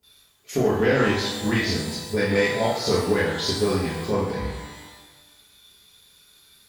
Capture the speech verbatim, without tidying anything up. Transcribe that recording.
For various reasons, they may also wear civilian clothing.